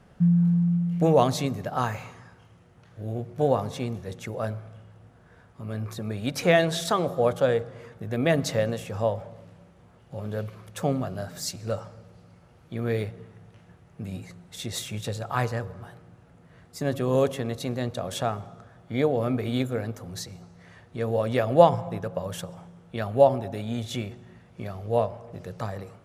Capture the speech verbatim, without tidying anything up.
不忘记你的爱，我不忘记你的救恩。我们每一天生活在你的面前的时候，我们就充满了喜乐，因为你是实在是爱在我们。现在主，求你今天早上与我们每一个人同行，也我仰望你的保守，仰望你的医治，仰望你的带领。